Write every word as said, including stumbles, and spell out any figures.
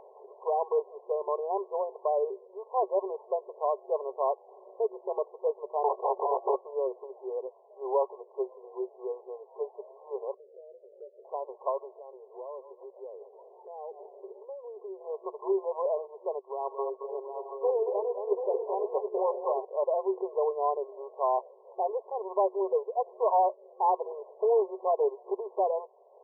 Groundbreaking ceremony. I'm joined by Utah Governor Spencer Cox. Governor Cox, thank you so much for taking the time to talk to us. We really appreciate it. You're welcome. It's great to be with you, and it's great to be in every county, especially time in Carbon County as well as the Big Ray. Now, mainly the, you know, for the Green River Energy Center groundbreaking, and really energy is kind of the forefront of everything going on in Utah. And this kind of provides one of those extra avenues for Utah to produce that energy